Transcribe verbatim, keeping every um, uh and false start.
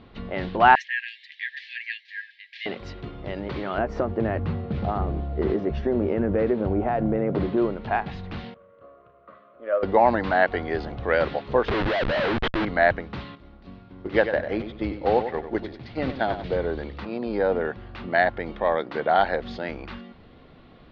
and blast that out to everybody out there in minutes. And you know, that's something that um, is extremely innovative and we hadn't been able to do in the past. You know, the Garmin mapping is incredible. First, we've got the H D mapping. We've got that H D Ultra, which is ten times better than any other mapping product that I have seen.